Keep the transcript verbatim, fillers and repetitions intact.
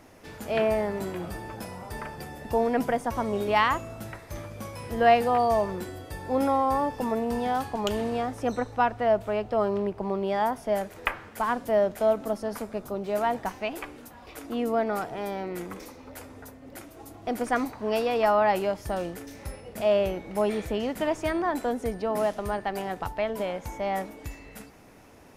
eh, con una empresa familiar. Luego, uno como niño, como niña, siempre es parte del proyecto en mi comunidad, ser parte de todo el proceso que conlleva el café. Y bueno, eh, empezamos con ella y ahora yo soy, eh, voy a seguir creciendo, entonces yo voy a tomar también el papel de ser